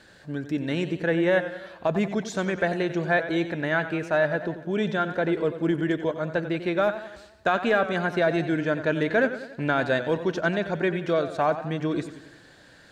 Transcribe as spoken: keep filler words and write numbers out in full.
मिलती नहीं दिख रही है। अभी कुछ समय पहले जो है एक नया केस आया है, तो पूरी जानकारी और पूरी वीडियो को अंत तक देखिएगा ताकि आप यहां से आज ये जरूरी जानकारी लेकर ना जाएं। और कुछ अन्य खबरें भी जो साथ में जो इस